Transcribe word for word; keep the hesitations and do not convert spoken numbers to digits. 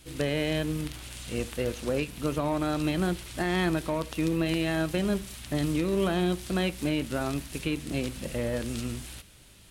bed. If this wait goes on a minute and I caught you may have in it, then you'll have to make me drunk to keep me dead.